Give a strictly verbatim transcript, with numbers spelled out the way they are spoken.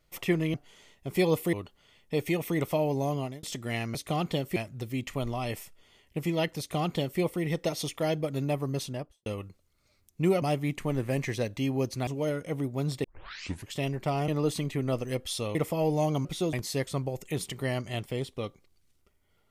for tuning in, and feel free, hey, feel free to follow along on Instagram. This content at the V Twin Life. And if you like this content, feel free to hit that subscribe button and never miss an episode. New at My V Twin Adventures at D Woods Night every Wednesday for Standard Time, and listening to another episode. To follow along on episode ninety-six on both Instagram and Facebook.